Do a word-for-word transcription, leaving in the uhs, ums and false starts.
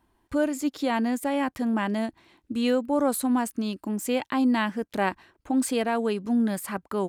फोर जिखियानो जायाथों मानो, बियो बर' समाजनि गंसे आयना होत्रा फंसे रावै बुंनो साबगौ।